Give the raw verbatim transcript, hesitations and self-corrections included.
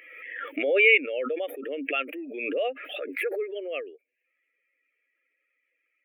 মই এই নৰ্দমা শোধন প্লাণ্টটোৰ গোন্ধ সহ্য কৰিব নোৱাৰো।